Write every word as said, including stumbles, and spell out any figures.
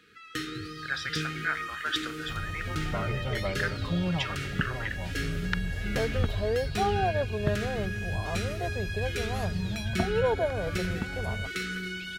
Tras examinar los restos de su enemigo, identifican como John Romero. 애들 자유화를 보면은 뭐 아는 데도 있긴 하지만 통일화되는 애들이 꽤 많아.